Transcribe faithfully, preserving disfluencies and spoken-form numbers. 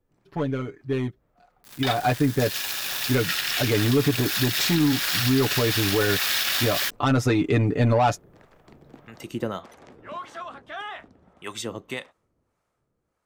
point though, Dave, you know, I think that, you know, again, you look at the, the two real places where, you know, honestly, in, in the last...敵だな。容疑者を発見。